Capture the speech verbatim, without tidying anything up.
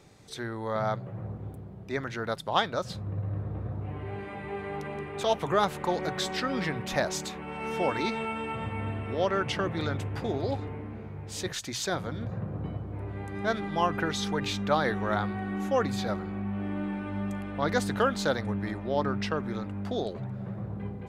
to uh, the imager that's behind us. Topographical extrusion test, forty. Water turbulent pool, sixty-seven. And marker switch diagram, forty-seven. Well, I guess the current setting would be water turbulent pool.